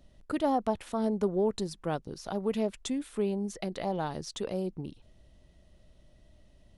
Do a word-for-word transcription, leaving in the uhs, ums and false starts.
Could I but find the Waters brothers, I would have two friends and allies to aid me.